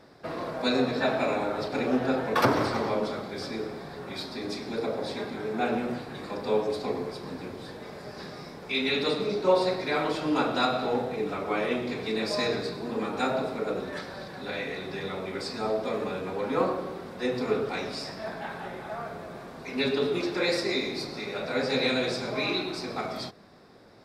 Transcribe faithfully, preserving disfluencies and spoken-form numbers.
Pueden dejar para las preguntas, porque nosotros vamos a crecer este, en cincuenta por ciento en un año y con todo gusto lo respondemos. En el dos mil doce creamos un mandato en la U A M que viene a ser el segundo mandato fuera de la, de la Universidad Autónoma de Nuevo León dentro del país. En el dos mil trece, este, a través de Ariana Becerril, se participó